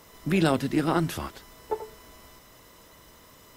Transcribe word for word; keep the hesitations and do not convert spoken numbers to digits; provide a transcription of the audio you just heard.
Wie lautet Ihre Antwort?